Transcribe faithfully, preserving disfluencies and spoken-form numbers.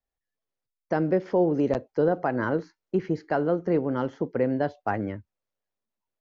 També fou director de penals i fiscal del Tribunal Suprem d'Espanya.